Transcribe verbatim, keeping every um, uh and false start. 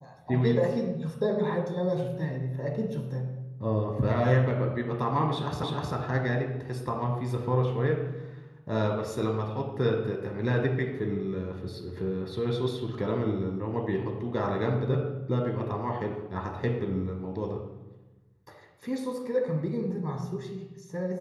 دي اكيد من اكيد شفتها في الحاجات اللي انا شفتها دي، فاكيد شفتها. اه فهي بيبقى بيبقى طعمها مش احسن مش احسن حاجه يعني، بتحس طعمها فيه زفاره شويه. آه بس لما تحط ت- تعملها ديبنج في ال في الس- في الصويا صوص والكلام اللي هما بيحطوه على جنب ده، لا بيبقى طعمها حلو يعني، هتحب الموضوع ده. في صوص كده كان بيجي ينزل مع السوشي، بس انا